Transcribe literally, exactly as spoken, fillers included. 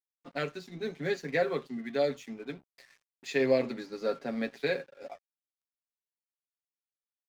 Ertesi gün dedim ki Veysel gel bakayım bir daha ölçeyim dedim. Şey vardı bizde zaten metre.